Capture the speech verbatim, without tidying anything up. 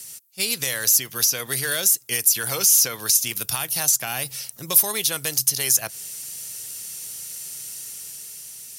Hey there, Super Sober Heroes. It's your host, Sober Steve, the podcast guy. And before we jump into today's episode,